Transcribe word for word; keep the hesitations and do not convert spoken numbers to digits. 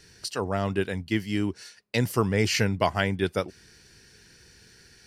around it and give you information behind it that